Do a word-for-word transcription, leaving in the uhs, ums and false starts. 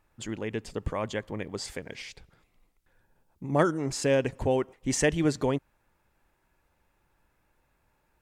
related to the project when it was finished. Martin said, quote, he said he was going